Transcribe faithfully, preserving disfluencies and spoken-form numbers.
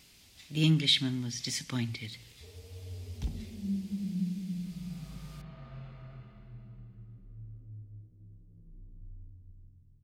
The Englishman was disappointed.